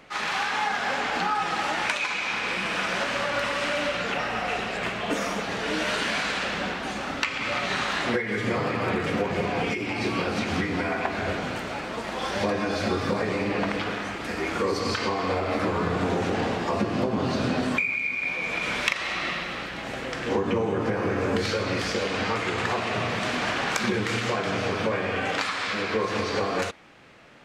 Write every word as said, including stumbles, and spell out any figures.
Rangers nine, number twenty-eight, domestic rebound. Fighters for fighting and the gross misconduct for opponents. Or Dover family number seventy-seven hundred, up to fighters for fighting and the gross misconduct.